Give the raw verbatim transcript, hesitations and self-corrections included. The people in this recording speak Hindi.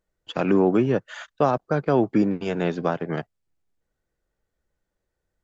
चालू हो गई है। तो आपका क्या ओपिनियन है इस बारे में?